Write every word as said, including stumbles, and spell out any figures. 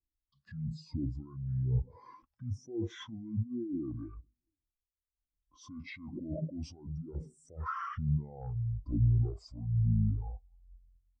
schizofrenia. Ti faccio vedere se c'è qualcosa di affascinante nella follia.